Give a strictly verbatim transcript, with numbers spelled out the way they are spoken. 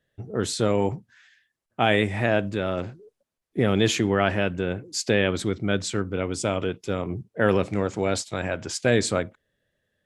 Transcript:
or so, I had, uh, you know, an issue where I had to stay. I was with MedServ, but I was out at um, Airlift Northwest and I had to stay. So I